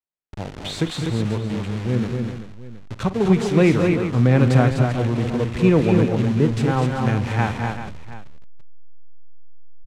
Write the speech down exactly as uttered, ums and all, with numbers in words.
Six of whom were women. A couple of weeks later, a man attacked an elderly Filipino woman in Midtown Manhattan.